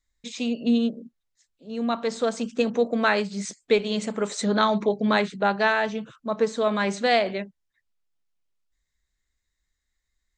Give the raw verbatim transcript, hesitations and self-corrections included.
em, em uma pessoa assim que tem um pouco mais de experiência profissional, um pouco mais de bagagem, uma pessoa mais velha?